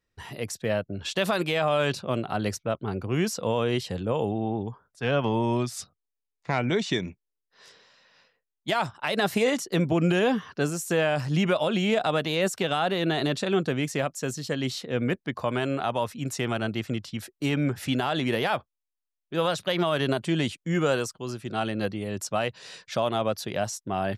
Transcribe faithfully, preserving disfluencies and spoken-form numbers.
Experten Stefan Gerhold und Alex Blattmann. Grüß euch. Hello. Servus. Hallöchen. Ja, einer fehlt im Bunde. Das ist der liebe Olli, aber der ist gerade in der N H L unterwegs. Ihr habt es ja sicherlich äh, mitbekommen, aber auf ihn zählen wir dann definitiv im Finale wieder. Ja, über was sprechen wir heute? Natürlich über das große Finale in der D L zwei. Schauen aber zuerst mal